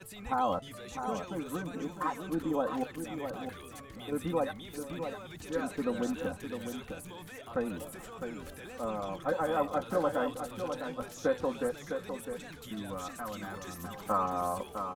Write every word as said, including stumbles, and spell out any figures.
Power. Power. It would be like, it would be like, it would be like, it would be like, yeah, to the winter, to the winter. Crazy, crazy. Uh, I, I, I feel like I, I feel like I have a special debt, special debt to uh, Alan Adams. Uh, uh,